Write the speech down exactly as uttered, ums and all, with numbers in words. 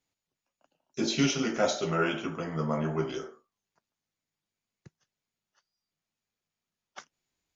It's usually customary to bring the money with you.